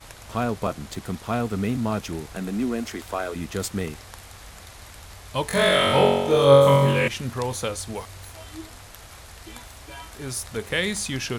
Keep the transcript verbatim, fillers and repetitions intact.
Compile button to compile the main module and the new entry file you just made. Okay, I hope the compilation process works. If that is the case, you should